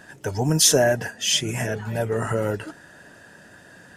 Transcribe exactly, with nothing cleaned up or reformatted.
The woman said she had never heard.